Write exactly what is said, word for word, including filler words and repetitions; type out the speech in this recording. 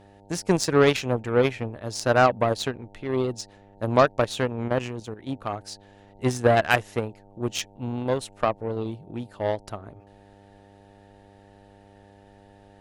This consideration of duration, as set out by certain periods and marked by certain measures or epochs, is that, I think, which most properly we call time.